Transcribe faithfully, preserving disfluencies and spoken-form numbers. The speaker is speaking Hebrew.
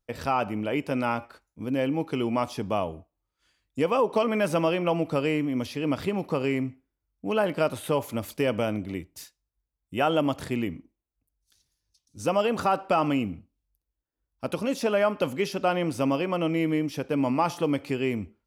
אחד עם להיט ענק ונעלמו כלעומת שבאו. יבואו כל מיני זמרים לא מוכרים עם השירים הכי מוכרים, ואולי לקראת הסוף נפתיע באנגלית. יאללה מתחילים. זמרים חד פעמיים. התוכנית של היום תפגיש אותנו עם זמרים אנונימיים שאתם ממש לא מכירים,